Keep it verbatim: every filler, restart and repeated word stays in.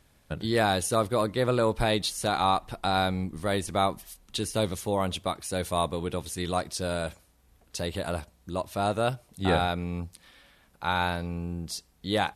Yeah, so I've got a Give a Little page set up. Um, we've raised about f- just over four hundred bucks so far, but we'd obviously like to take it a lot further. Yeah. Um, and yeah,